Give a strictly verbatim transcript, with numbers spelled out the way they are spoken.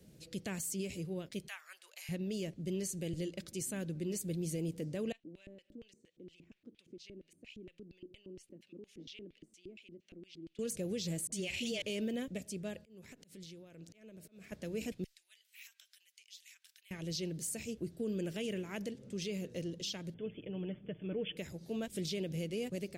القطاع السياحي هو قطاع عنده أهمية بالنسبة للاقتصاد وبالنسبة لميزانية الدولة، وتونس اللي حققته في الجانب الصحي لابد من أنه نستثمروه في الجانب السياحي للترويج لتونس كوجهة سياحية آمنة، باعتبار أنه حتى في الجوار متاعنا ما فما حتى واحد من الدول حقق النتائج اللي حققناها على الجانب الصحي، ويكون من غير العدل تجاه الشعب التونسي أنه ما نستثمروش كحكومة في الجانب هذا. وهذاك